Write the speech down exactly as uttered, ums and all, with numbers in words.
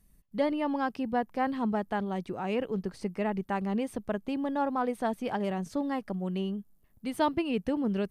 dan yang mengakibatkan hambatan laju air untuk segera ditangani seperti menormalisasi aliran Sungai Kemuning. Di samping itu, menurut